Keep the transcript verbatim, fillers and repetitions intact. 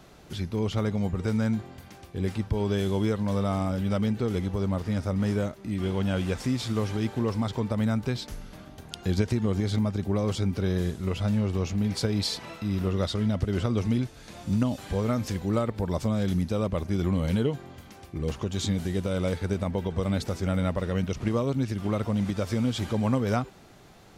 Si todo sale como pretenden, el equipo de gobierno del Ayuntamiento, el equipo de Martínez Almeida y Begoña Villacís, los vehículos más contaminantes, es decir, los diésel matriculados entre los años dos mil seis y los gasolina previos al dos mil, no podrán circular por la zona delimitada a partir del uno de enero. Los coches sin etiqueta de la D G T tampoco podrán estacionar en aparcamientos privados ni circular con invitaciones y, como novedad,